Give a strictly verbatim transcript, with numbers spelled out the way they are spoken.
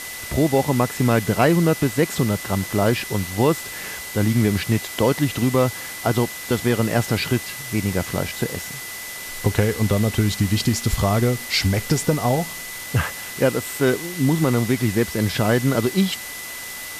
Pro Woche maximal dreihundert bis sechshundert Gramm Fleisch und Wurst. Da liegen wir im Schnitt deutlich drüber. Also das wäre ein erster Schritt, weniger Fleisch zu essen. Okay, und dann natürlich die wichtigste Frage, schmeckt es denn auch? Ja, das äh, muss man dann wirklich selbst entscheiden. Also ich